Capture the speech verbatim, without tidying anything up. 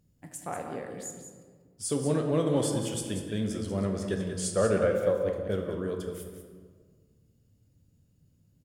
next five years. So one of, one of the most interesting things is when I was getting it started, I felt like a bit of a realtor